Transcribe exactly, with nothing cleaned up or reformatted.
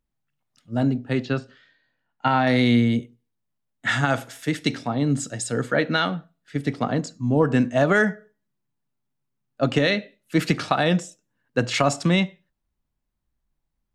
landing pages. I have fifty clients I serve right now, fifty clients, more than ever. Okay, fifty clients that trust me.